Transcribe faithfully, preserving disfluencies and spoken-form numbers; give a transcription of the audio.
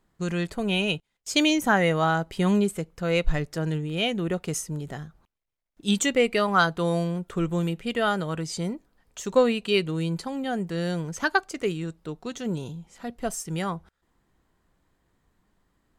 부를 통해 시민사회와 비영리 섹터의 발전을 위해 노력했습니다. 이주 배경 아동, 돌봄이 필요한 어르신, 주거위기에 놓인 청년 등 사각지대 이웃도 꾸준히 살폈으며